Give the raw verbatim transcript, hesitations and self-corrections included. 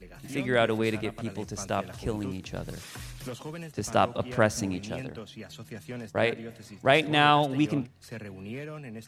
figure out a way to get people to stop killing each other, to stop oppressing each other. Right? Right now, we can